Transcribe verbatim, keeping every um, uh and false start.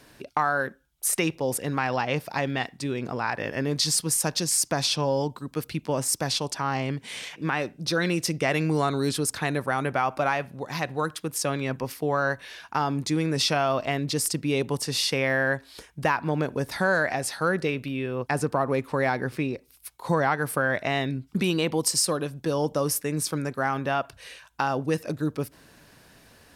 are staples in my life, I met doing Aladdin. And it just was such a special group of people, a special time. My journey to getting Moulin Rouge was kind of roundabout, but I had worked with Sonia before um, doing the show. And just to be able to share that moment with her as her debut as a Broadway choreography choreographer and being able to sort of build those things from the ground up uh, with a group of